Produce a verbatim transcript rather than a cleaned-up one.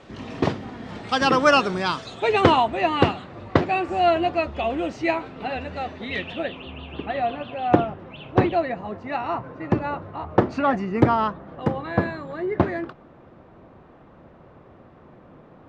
他家的味道怎么样？非常好，非常好。不但是那个狗肉香，还有那个皮也脆，还有那个味道也好极了啊！谢谢他啊！吃了几斤刚刚？我们我们一个人。